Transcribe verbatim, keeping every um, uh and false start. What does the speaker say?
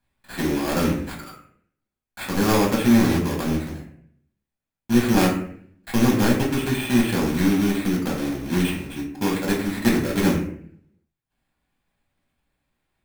迫害はあるんですか？それは私にもよくわかりません。ですが、その外国出身者を優遇するための融資を実行され続けるだけでも、